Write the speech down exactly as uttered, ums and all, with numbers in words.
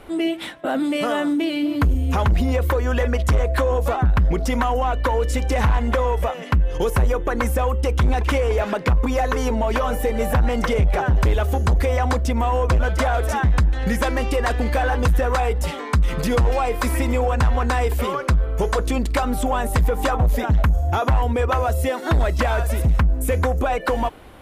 Bambi, Bambi. I'm here for you, let me take over. Mutima wako uchite handover. Osayopa niza utekinga keya. Magapu ya limo yonse niza menjeka. Bila fubuke ya mutima owe no doubt. Niza mentena kunkala mister Right. Dio wife isini wana monaifi. Opportunity comes once if you're fiabufi. Aba umeba wa siyem mwa jauti. Say goodbye koma